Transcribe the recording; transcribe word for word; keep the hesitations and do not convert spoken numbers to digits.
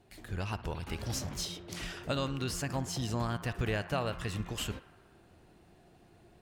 que le rapport était consenti. Un homme de cinquante-six ans interpellé à Tarbes après une course